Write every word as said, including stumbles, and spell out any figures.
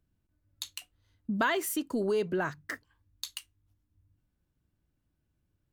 Bicycle wey black.